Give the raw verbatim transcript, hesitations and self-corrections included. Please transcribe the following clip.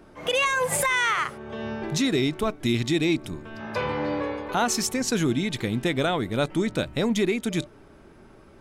Criança! Direito a ter direito. A assistência jurídica integral e gratuita é um direito de